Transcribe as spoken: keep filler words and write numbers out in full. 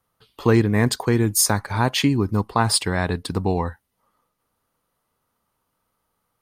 played an antiquated shakuhachi with no plaster added to the bore.